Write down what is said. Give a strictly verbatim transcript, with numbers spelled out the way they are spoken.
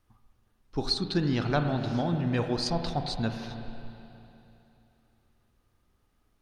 Pour soutenir l'amendement numéro cent trente-neuf.